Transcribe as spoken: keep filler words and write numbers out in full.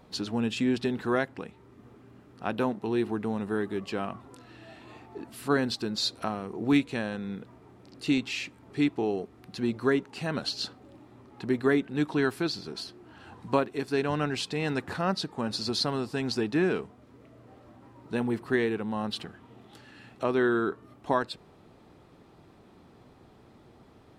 is when it's used incorrectly. I don't believe we're doing a very good job. For instance, uh, we can teach people to be great chemists, to be great nuclear physicists, but if they don't understand the consequences of some of the things they do, then we've created a monster. Other parts